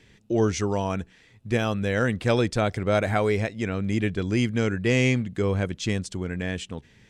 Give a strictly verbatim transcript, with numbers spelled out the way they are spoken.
Orgeron down there. And Kelly talking about how he had, you know, needed to leave Notre Dame to go have a chance to win a national